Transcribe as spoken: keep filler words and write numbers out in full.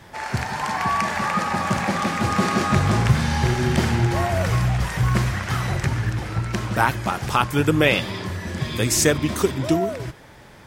Backed by popular demand. They said we couldn't do it.